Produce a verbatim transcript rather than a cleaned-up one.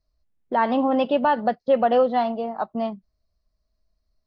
Planning होने के बाद बच्चे बड़े हो जाएंगे अपने।